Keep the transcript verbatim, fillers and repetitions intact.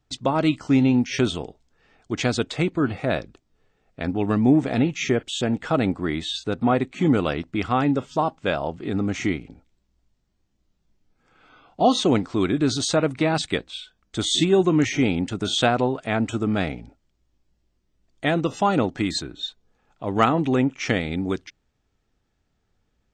body-cleaning chisel, which has a tapered head and will remove any chips and cutting grease that might accumulate behind the flop valve in the machine. Also included is a set of gaskets to seal the machine to the saddle and to the mane. And the final pieces, a round link chain with